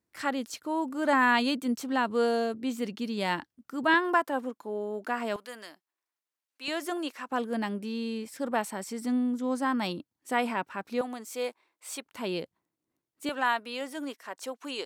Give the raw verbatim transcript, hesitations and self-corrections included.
खारिथिखौ गोरायै दिन्थिब्लाबो, बिजिरगिरिया गोबां बाथ्राफोरखौ गाहायाव दोनो। बेयो जोंनि खाफालगोनां दि सोरबा सासेजों ज' जानाय जायहा फाफ्लिआव मोनसे चिप थायो, जेब्ला बेयो जोंनि खाथियाव फैयो।